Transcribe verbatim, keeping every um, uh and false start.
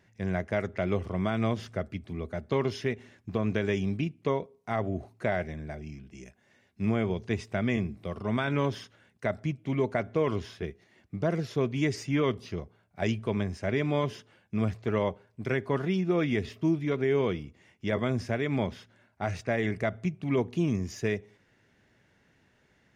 en la carta a los Romanos, capítulo catorce, donde le invito a buscar en la Biblia. Nuevo Testamento, Romanos, capítulo catorce, verso dieciocho. Ahí comenzaremos nuestro recorrido y estudio de hoy y avanzaremos hasta el capítulo quince,